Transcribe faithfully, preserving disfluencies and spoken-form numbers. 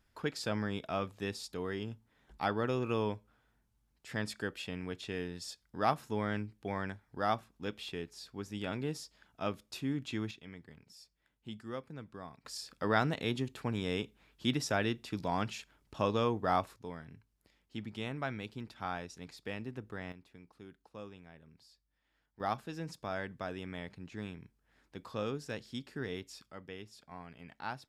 quick summary of this story. I wrote a little transcription, which is Ralph Lauren, born Ralph Lipschitz, was the youngest of two Jewish immigrants. He grew up in the Bronx. Around the age of twenty-eight, he decided to launch Polo Ralph Lauren. He began by making ties and expanded the brand to include clothing items. Ralph is inspired by the American dream. The clothes that he creates are based on an